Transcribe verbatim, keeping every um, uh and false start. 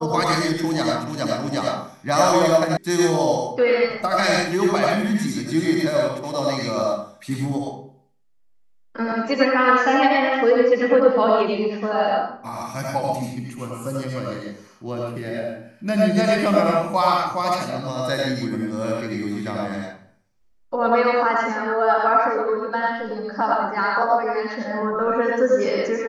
花钱去抽奖，抽奖，抽奖，然后要看最后对，大概只有百分之几的几率才有抽到那个皮肤。嗯，基本上三千块钱投进去之后就保底就出来了。啊，还保底出了三千块钱，我天！那你在这上面花花钱了吗？在第五人格这个游戏上面？我没有花钱，我玩手游一般是零氪玩家，包括原神我都是自己就是